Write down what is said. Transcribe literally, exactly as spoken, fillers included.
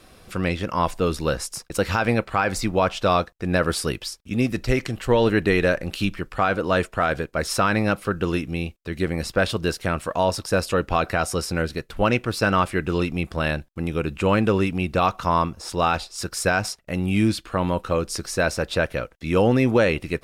information off those lists. It's like having a privacy watchdog that never sleeps. You need to take control of your data and keep your private life private by signing up for Delete Me. They're giving a special discount for all Success Story podcast listeners. Get twenty percent off your Delete Me plan when you go to joindeleteme.com slash success and use promo code success at checkout. The only way to get